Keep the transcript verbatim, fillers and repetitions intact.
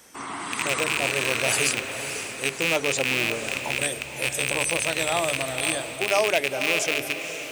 Más reportajes. Esto es una cosa muy buena. Hombre, este trozo se ha quedado de maravilla. Una obra que también solicitó.